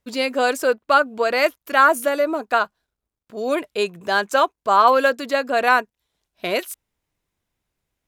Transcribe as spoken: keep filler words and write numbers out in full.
तुजें घर सोदपाक बरेच त्रास जाले म्हाका, पूण एकदांचो पावलो तुज्या घरांत, हेंच